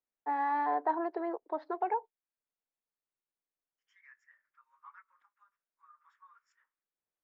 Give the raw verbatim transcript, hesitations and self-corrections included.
আহ তাহলে তুমি প্রশ্ন করো। ঠিক আছে, তো আমার প্রথম প- প্রশ্ন হচ্ছে